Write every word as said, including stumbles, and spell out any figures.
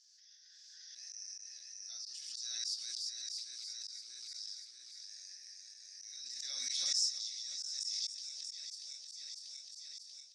as últimas eleições, literalmente decidiram